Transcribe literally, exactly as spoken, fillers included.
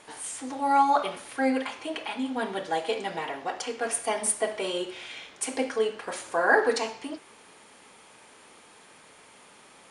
floral and fruit. I think anyone would like it no matter what type of scents that they typically prefer, which I think